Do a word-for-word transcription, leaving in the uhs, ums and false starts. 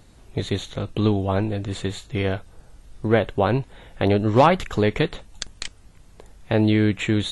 This is the blue one, and this is the uh, red one. And you right click it, and you choose